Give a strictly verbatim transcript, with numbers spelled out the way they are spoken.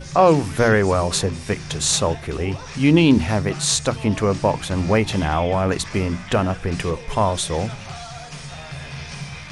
Oh, very well, said Victor sulkily. You needn't have it stuck into a box and wait an hour while it's being done up into a parcel.